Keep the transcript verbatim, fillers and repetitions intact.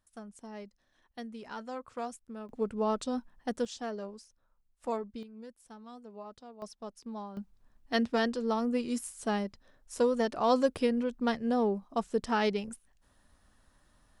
side, and the other crossed Mirkwood Water at the shallows, for being midsummer the water was but small, and went along the east side, so that all the kindred might know of the tidings.